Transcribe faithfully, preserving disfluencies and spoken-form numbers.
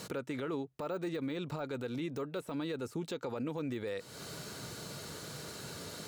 ಪ್ರತಿಗಳು ಪರದೆಯ ಮೇಲ್ಭಾಗದಲ್ಲಿ ದೊಡ್ಡ ಸಮಯದ ಸೂಚಕವನ್ನು ಹೊಂದಿವೆ.